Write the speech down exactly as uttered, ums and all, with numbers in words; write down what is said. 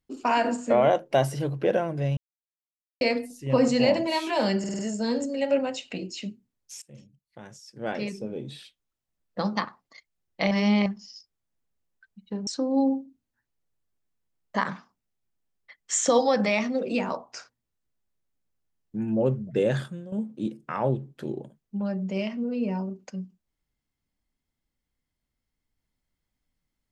Fácil. Olha, tá se recuperando, hein? Cinco Cordilheira me pontos. lembra antes, os Andes me lembra Machu Picchu. Sim, fácil. Vai, sua Que- vez. Então tá. É, Sul, tá. Sou moderno e alto. Moderno e alto. Moderno e alto.